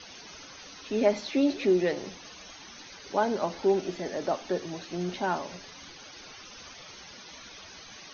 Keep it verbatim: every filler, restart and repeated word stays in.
She has three children, one of whom is an adopted Muslim child.